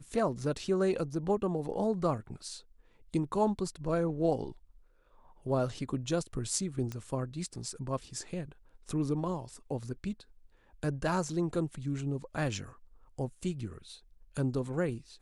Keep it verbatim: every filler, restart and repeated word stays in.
felt that he lay at the bottom of all darkness, encompassed by a wall, while he could just perceive in the far distance above his head, through the mouth of the pit, a dazzling confusion of azure, of figures, and of rays.